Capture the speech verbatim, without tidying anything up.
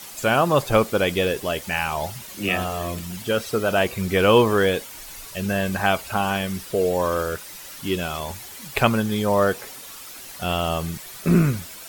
So I almost hope that I get it like now, yeah, um, just so that I can get over it and then have time for, you know, coming to New York, um,